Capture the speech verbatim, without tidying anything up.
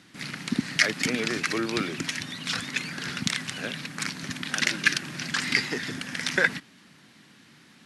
I think it is bulbuli. Huh?